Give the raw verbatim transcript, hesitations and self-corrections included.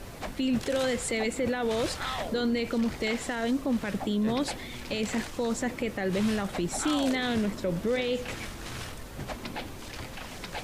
filtro de C B C La Voz, donde como ustedes saben compartimos esas cosas que tal vez en la oficina, en nuestro break,